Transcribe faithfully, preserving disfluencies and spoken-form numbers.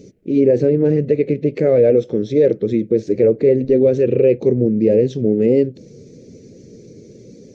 Y era esa misma gente que criticaba ya los conciertos y pues creo que él llegó a ser récord mundial en su momento.